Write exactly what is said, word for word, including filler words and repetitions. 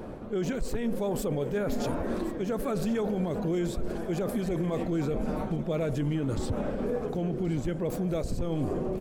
Eu já, sem falsa modéstia, eu já fazia alguma coisa, eu já fiz alguma coisa no Pará de Minas, como, por exemplo, a fundação